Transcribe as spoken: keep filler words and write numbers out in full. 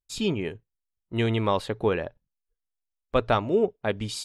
«Синюю», — не унимался Коля. «Потому объясни».